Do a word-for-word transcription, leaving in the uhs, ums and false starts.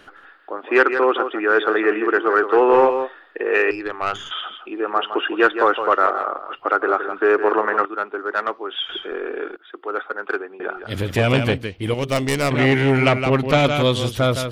conciertos, actividades al aire libre sobre todo, eh, y demás y demás cosillas pues para pues para que la gente por lo menos durante el verano pues eh, se pueda estar entretenida. Efectivamente. Y luego también abrir la puerta a todas estas